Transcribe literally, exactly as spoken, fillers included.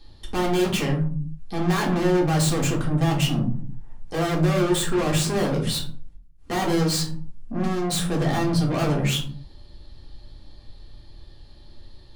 by nature, and not merely by social convention. There are those who are slaves, that is, means for the ends of others.